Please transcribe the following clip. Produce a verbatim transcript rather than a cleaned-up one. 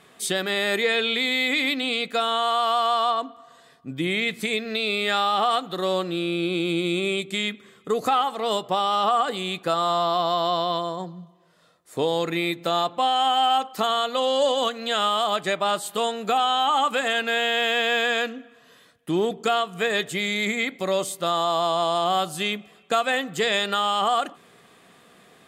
Σεμεριελίνικα δίθινη ανδρονίκη ρουχαυροπαϊκά φορεί τα παταλόνια και πας στον καβενέν του καβέτσι προστάζει καβεντζενάρ